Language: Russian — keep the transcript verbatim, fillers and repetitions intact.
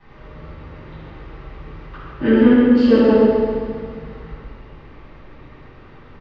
Угу, супер.